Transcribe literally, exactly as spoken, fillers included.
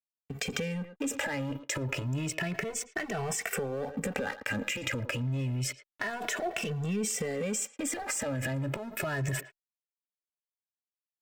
to do is play Talking Newspapers and ask for the Black Country Talking News. Our Talking News service is also available via the